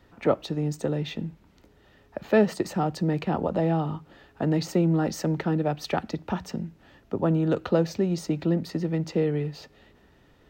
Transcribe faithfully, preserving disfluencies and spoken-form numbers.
drop to the installation. At first it's hard to make out what they are, and they seem like some kind of abstracted pattern, but when you look closely you see glimpses of interiors.